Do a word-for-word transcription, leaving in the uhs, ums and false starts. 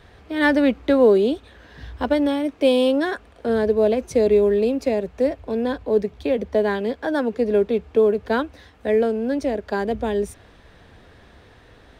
ഞാനത് വിട്ടുപോയി. അപ്പോൾ എന്തായാലും തേങ്ങ അതുപോലെ ചെറിയ ഉള്ളിയും ചേർത്ത് ഒന്ന് ഒതുക്കി എടുത്തതാണ്. അത് നമുക്ക് ഇതിലോട്ട് ഇട്ട് കൊടുക്കാം. വെള്ളമൊന്നും ചേർക്കാതെ പൾസ്